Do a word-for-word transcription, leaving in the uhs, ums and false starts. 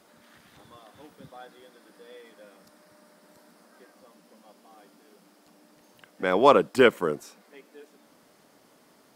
I'm uh, hoping by the end of the day to get some from up high too. Man, what a difference.